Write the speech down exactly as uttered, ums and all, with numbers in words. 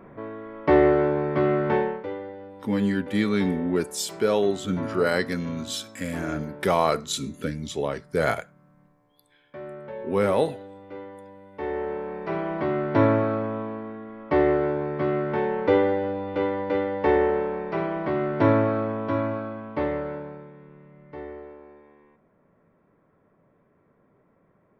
When you're dealing with spells and dragons and gods and things like that? Well,